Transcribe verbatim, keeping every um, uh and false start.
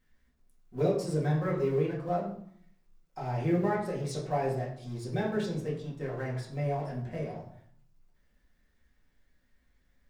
Wilkes is a member of the Arena Club. Uh, he remarks that he's surprised that he's a member since they keep their ranks male and pale.